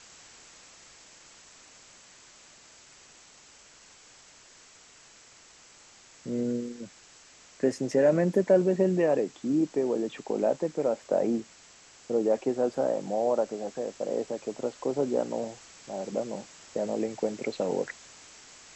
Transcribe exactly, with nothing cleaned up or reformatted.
Mm, pues sinceramente tal vez el de arequipe o el de chocolate, pero hasta ahí. Pero ya que salsa de mora, que salsa de fresa, que otras cosas ya no, la verdad no, ya no le encuentro sabor.